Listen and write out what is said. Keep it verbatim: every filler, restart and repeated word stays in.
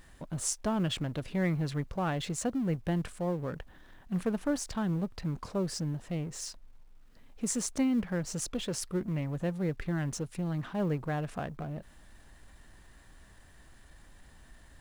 astonishment of hearing his reply, she suddenly bent forward, and for the first time looked him close in the face. He sustained her suspicious scrutiny with every appearance of feeling highly gratified by it.